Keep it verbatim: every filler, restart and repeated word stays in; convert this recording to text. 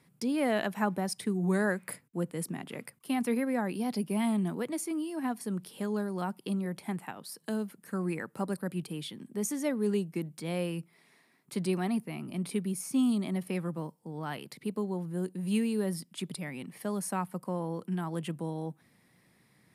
idea of how best to work with this magic. Cancer, here we are yet again, witnessing you have some killer luck in your tenth house of career, public reputation. This is a really good day to do anything and to be seen in a favorable light. People will view you as Jupiterian, philosophical, knowledgeable,